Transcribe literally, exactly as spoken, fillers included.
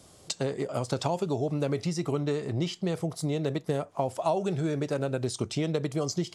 äh, aus der Taufe gehoben, damit diese Gründe nicht mehr funktionieren, damit wir auf Augenhöhe miteinander diskutieren, damit wir uns nicht